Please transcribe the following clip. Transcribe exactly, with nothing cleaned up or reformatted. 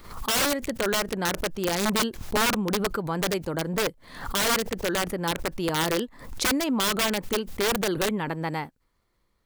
ஆயிரத்து தொள்ளாயிரத்து நாற்பத்தி ஐந்தில் போர் முடிவுக்கு வந்ததைத் தொடர்ந்து, ஆயிரத்து தொள்ளாயிரத்து நாற்பத்தி ஆறில் சென்னை மாகாணத்தில் தேர்தல்கள் நடந்தன.